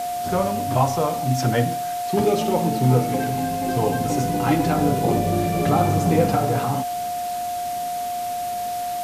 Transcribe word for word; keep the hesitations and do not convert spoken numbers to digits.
Wasser und Zement, Zusatzstoff und Zusatzmittel. So, das ist ein Teil davon. Klar, das ist der Teil, der hart